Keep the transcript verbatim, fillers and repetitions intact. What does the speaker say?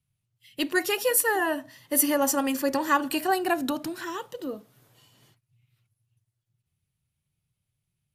E por que que essa, esse relacionamento foi tão rápido? Por que que ela engravidou tão rápido?